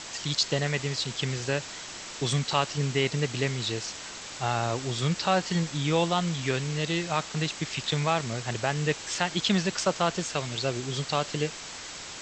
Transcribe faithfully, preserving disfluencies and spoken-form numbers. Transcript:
hiç denemediğimiz için ikimiz de uzun tatilin değerini bilemeyeceğiz. Ee, uzun tatilin iyi olan yönleri hakkında hiçbir fikrin var mı? Hani ben de sen ikimiz de kısa tatil savunuyoruz abi. Uzun tatili